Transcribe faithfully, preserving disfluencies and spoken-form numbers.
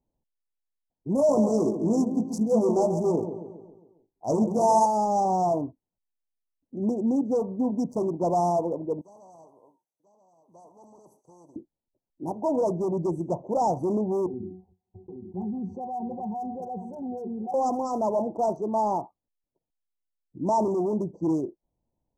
none n'igiciro navyo ariko n'ibyo by'ubwicanyi nabwo buragiye bigeze igakuraje n'ubundi bahisha abantu bahanze abasenyeri na wa mwana wa Mukashema Imana n'ubundi kire